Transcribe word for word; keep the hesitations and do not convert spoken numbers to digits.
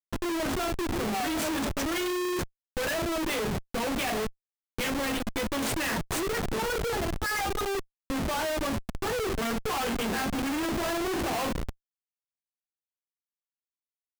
something from Reese's Trees, whatever it is, go get it. Get ready to get those snacks. You're going to the fireworks. The fireworks. Fireworks. Happy New Year, fireworks.